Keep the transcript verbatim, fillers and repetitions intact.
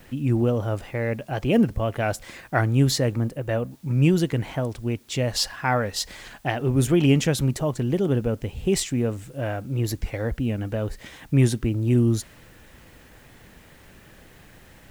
You will have heard at the end of the podcast our new segment about music and health with Jess Harris. Uh, it was really interesting. We talked a little bit about the history of uh, music therapy and about music being used